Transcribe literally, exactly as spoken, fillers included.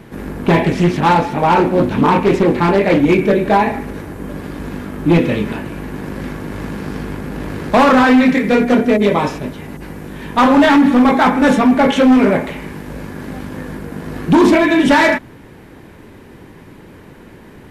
क्या किसी सवाल को धमाके से उठाने का यही तरीका है? ये तरीका नहीं। और राजनीतिक दल करते हैं, ये बात सच है। अब उन्हें हम समक, अपने समकक्ष में रखें। दूसरे दिन शायद